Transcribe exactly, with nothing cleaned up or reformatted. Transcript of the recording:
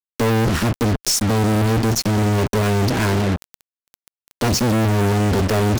They happened slowly to me a blind eye. That is no longer going